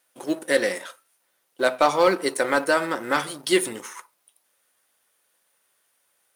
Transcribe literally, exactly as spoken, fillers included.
Groupe L R. La parole est à Madame Marie Guévenoux.